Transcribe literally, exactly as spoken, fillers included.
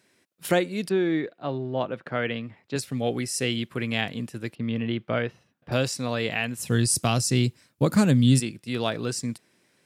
Freek, you do a lot of coding, just from what we see you putting out into the community, both personally and through Sparsy. What kind of music do you like listening to?